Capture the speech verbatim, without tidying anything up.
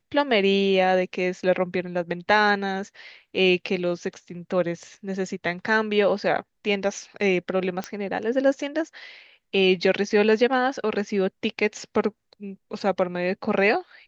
plomería, de que se le rompieron las ventanas, eh, que los extintores necesitan cambio, o sea, tiendas, eh, problemas generales de las tiendas. Eh, yo recibo las llamadas o recibo tickets por, mm, o sea, por medio de correo